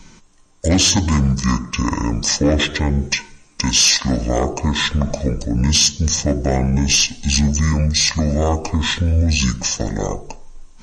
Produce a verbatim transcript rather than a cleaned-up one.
Außerdem wirkte er im Vorstand des Slowakischen Komponistenverbandes sowie im Slowakischen Musikverlag.